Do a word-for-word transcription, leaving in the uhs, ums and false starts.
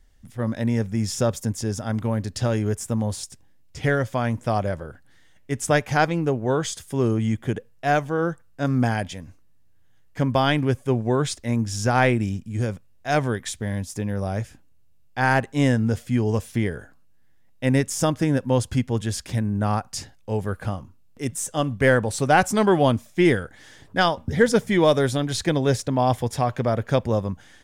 from any of these substances, I'm going to tell you it's the most terrifying thought ever. It's like having the worst flu you could ever imagine, combined with the worst anxiety you have ever experienced in your life. Add in the fuel of fear. And it's something that most people just cannot overcome. It's unbearable. So that's number one, fear. Now, here's a few others. I'm just going to list them off. We'll talk about a couple of them.